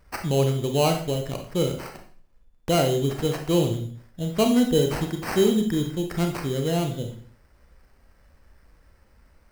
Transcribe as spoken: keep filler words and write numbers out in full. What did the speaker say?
Morning the wife woke up first. Day was just dawning, and from her bed she could see the beautiful country around her.